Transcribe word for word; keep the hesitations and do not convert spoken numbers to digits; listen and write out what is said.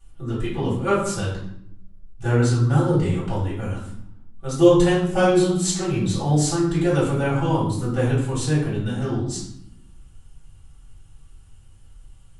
And the people of earth said, There is a melody upon the earth, as though ten thousand streams all sang together for their homes that they had forsaken in the hills.